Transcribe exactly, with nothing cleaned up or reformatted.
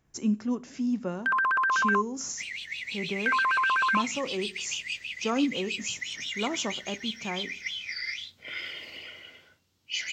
include fever, chills, headache, muscle aches, joint aches, loss of appetite,